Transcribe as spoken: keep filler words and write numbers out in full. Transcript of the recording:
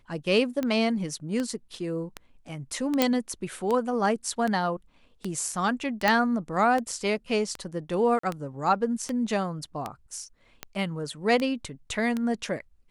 I gave the man his music cue, and two minutes before the lights went out, he sauntered down the broad staircase to the door of the Robinson Jones box, and was ready to turn the trick.